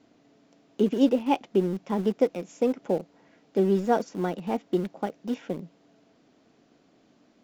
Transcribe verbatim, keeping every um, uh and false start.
If it had been targeted at Singapore, the results might have been quite different.